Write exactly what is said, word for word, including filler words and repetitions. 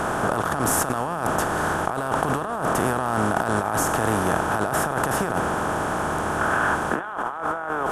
الخمس سنوات على قدرات إيران العسكرية؟ هل أثر كثيرا؟